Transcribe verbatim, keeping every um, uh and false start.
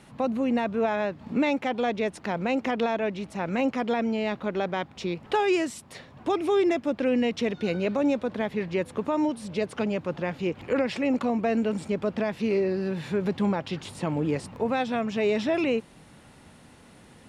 Podwójna była męka dla dziecka, męka dla rodzica, męka dla mnie jako dla babci. To jest podwójne, potrójne cierpienie, bo nie potrafisz dziecku pomóc, dziecko nie potrafi, roślinką będąc, nie potrafi wytłumaczyć, co mu jest. Uważam, że jeżeli